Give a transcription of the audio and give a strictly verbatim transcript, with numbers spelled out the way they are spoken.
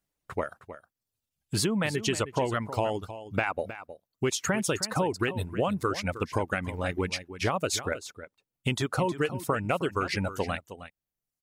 Zoo manages a program called Babel, which translates code written in one version of the programming language, JavaScript, into code written for another version of the language.